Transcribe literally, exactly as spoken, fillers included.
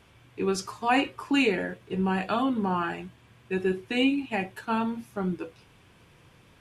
It was quite clear in my own mind that the thing had come from the